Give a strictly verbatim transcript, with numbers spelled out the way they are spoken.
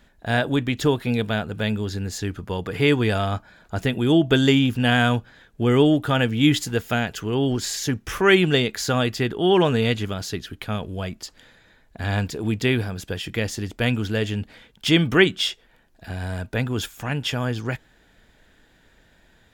uh, we'd be talking about the Bengals in the Super Bowl. But here we are. I think we all believe now. We're all kind of used to the fact. We're all supremely excited, all on the edge of our seats. We can't wait. And we do have a special guest. It is Bengals legend Jim Breech, uh, Bengals franchise record.